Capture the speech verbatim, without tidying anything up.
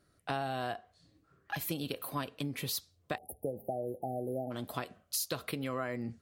uh, I think you get quite introspective very early on and quite stuck in your own